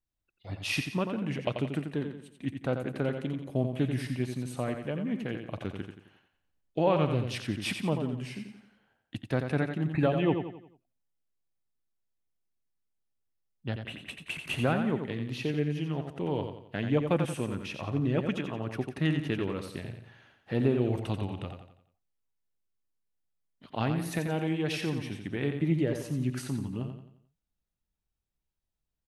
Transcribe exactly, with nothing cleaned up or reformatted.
Ya çıkmadan düş. Atatürk de İttihat ve Terakki'nin komple düşüncesini sahiplenmiyor ki Atatürk. O aradan çıkıyor. Çıkmadığını düşün. İttihat Terakki'nin planı yok. Ya pi- pi- pi- plan yok. Endişe verici nokta o. Yani yaparız sonra bir şey. Abi ne yapacaksın ama çok tehlikeli orası yani. Hele hele Orta Doğu'da. Aynı senaryoyu yaşıyormuşuz gibi. E, biri gelsin yıksın bunu.